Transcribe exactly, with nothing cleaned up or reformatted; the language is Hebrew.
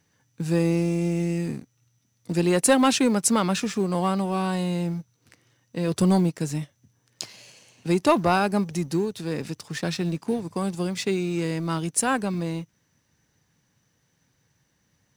ו... ולייצר משהו עם עצמה, משהו שהוא נורא נורא אה, אה, אוטונומי כזה. ואיתו באה גם בדידות ו- ותחושה של ניכור, וכל מיני דברים שהיא uh, מעריצה, גם uh,